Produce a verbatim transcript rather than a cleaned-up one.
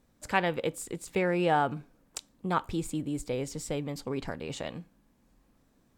It's kind of, it's it's very um, not P C these days to say mental retardation.